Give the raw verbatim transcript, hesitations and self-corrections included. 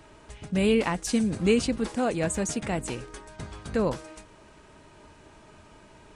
매일 아침 네 시부터 여섯 시까지 또